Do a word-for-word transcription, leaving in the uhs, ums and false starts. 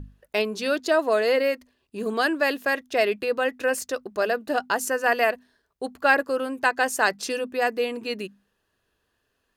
एनजीओच्या वळेरेंत human welfare charitable trust उपलब्ध आसा जाल्यार उपकार करून ताका सातशीं रुपया देणगी दी.